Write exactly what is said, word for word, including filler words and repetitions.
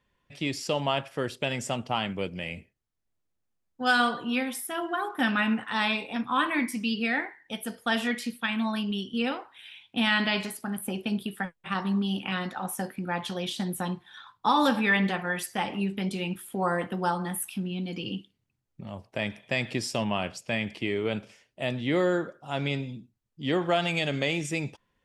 Thank you so much for spending some time with me. Well, you're so welcome. I'm I am honored to be here. It's a pleasure to finally meet you. And I just want to say thank you for having me, and also congratulations on all of your endeavors that you've been doing for the wellness community. No, thank thank you so much. Thank you. And and you're, I mean, you're running an amazing